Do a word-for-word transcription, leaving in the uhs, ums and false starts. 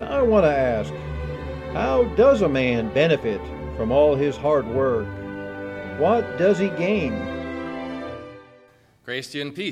I want to ask, how does a man benefit from all his hard work? What does he gain? Grace to you and peace.